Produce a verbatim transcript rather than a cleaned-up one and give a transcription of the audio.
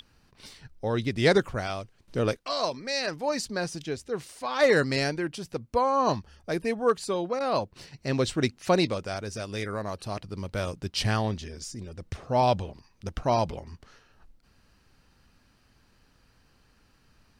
Or you get the other crowd. They're like, oh, man, voice messages, they're fire, man. They're just a bomb. Like, they work so well. And what's really funny about that is that later on I'll talk to them about the challenges, you know, the problem, the problem